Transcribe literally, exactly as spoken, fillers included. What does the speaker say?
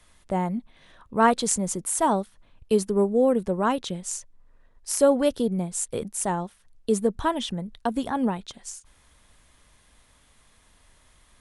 Then, righteousness itself is the reward of the righteous, so wickedness itself is the punishment of the unrighteous.